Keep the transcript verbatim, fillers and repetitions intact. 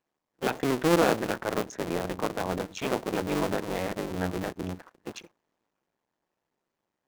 La finitura della carrozzeria ricordava da vicino quella dei moderni aerei navigati in idraulici.